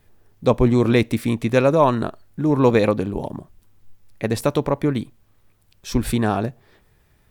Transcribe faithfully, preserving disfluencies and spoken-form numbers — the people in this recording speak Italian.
Dopo gli urletti finti della donna, l'urlo vero dell'uomo. Ed è stato proprio lì, sul finale,